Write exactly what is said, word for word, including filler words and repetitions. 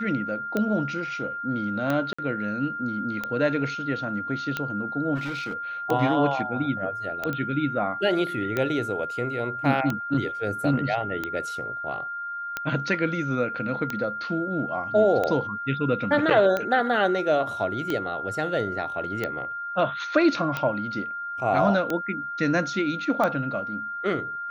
据你的公共知识，你呢这个人，你你活在这个世界上，你会吸收很多公共知识。我比如我举个例子，哦、了解了我举个例子啊。那你举一个例子，我听听它也是怎么样的一个情况。啊，这个例子可能会比较突兀啊，哦，做好接收的准备。那那那那那个好理解吗？我先问一下，好理解吗？呃，非常好理解。然后呢，我给简单直接一句话就能搞定。嗯。